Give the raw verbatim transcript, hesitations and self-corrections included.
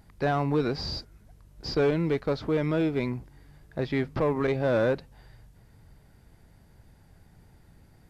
down with us soon, because we're moving, as you've probably heard.